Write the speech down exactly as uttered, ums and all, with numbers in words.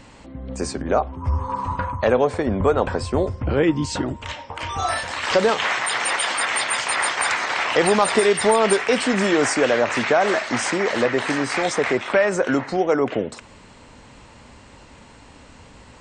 C'est celui-là. Elle refait une bonne impression. Réédition. Très bien. Et vous marquez les points de étudie aussi à la verticale. Ici, la définition, c'était pèse le pour et le contre.